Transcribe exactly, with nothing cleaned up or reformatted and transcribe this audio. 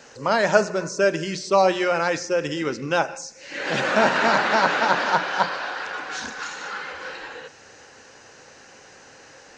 My husband said he saw you, and I said he was nuts.